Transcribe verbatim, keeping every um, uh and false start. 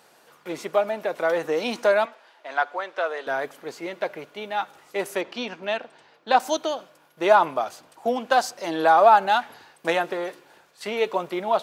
principalmente a través de Instagram, en la cuenta de la expresidenta Cristina F. Kirchner, la foto de ambas, juntas en La Habana, mediante, sigue, continúa